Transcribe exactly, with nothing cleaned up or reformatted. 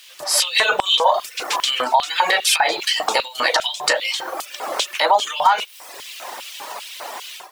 সোহেল বলল one hundred five এবং এটা অক্টালে, এবং রোহান